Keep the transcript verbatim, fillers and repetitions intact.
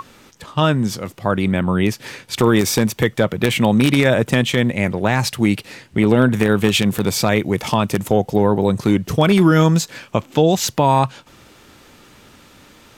tons of party memories. Story has since picked up additional media attention, and last week we learned their vision for the site with haunted folklore will include twenty rooms, a full spa,